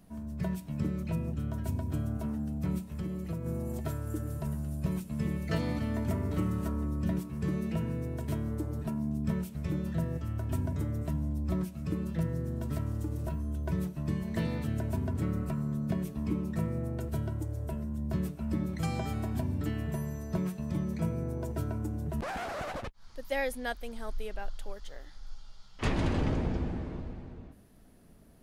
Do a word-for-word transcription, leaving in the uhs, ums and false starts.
But there is nothing healthy about torture.